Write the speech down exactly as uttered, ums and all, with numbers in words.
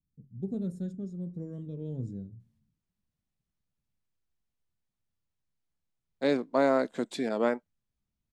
Bu kadar saçma sapan programlar olamaz ya. Evet bayağı kötü ya. Ben